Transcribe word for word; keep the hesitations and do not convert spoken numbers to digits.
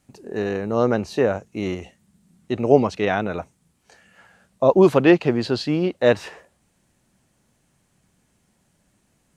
øh, noget, man ser i, i den romerske jernalder. Og ud fra det kan vi så sige, at